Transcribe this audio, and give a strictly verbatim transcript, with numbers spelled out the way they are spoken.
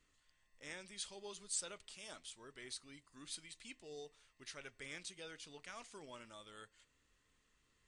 And these hobos would set up camps where basically groups of these people would try to band together to look out for one another.